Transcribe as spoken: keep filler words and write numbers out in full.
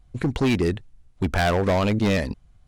Completed, we paddled on again.